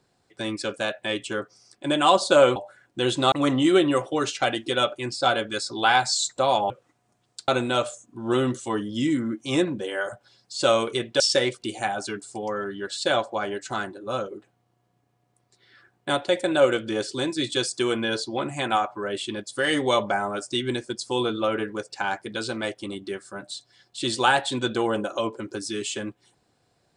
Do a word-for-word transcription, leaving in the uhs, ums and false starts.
things of that nature. And then also, there's not, when you and your horse try to get up inside of this last stall, not enough room for you in there, so it does a safety hazard for yourself while you're trying to load. Now take a note of this. Lindsay's just doing this one-hand operation. It's very well balanced. Even if it's fully loaded with tack, it doesn't make any difference. She's latching the door in the open position.